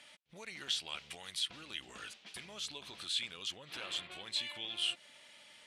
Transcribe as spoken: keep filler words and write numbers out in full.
What are your slot points really worth? In most local casinos, one thousand points equals